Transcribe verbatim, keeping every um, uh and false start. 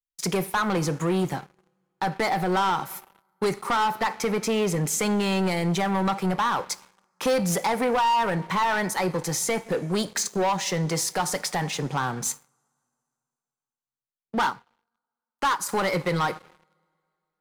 to give families a breather, a bit of a laugh, with craft activities and singing and general knocking about. Kids everywhere and parents able to sip at weak squash and discuss extension plans. Well, that's what it had been like.